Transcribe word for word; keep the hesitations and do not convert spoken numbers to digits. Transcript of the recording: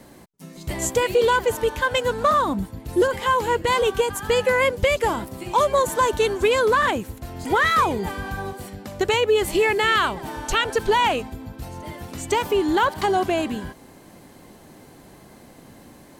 Steffi Love is becoming a mom. Look how her belly gets bigger and bigger, almost like in real life. Wow! The baby is here now. Time to play. Steffi Love, hello baby.